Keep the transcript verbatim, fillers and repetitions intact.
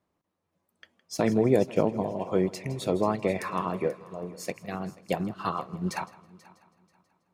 細妹約左我去清水灣嘅下洋路食晏飲下午茶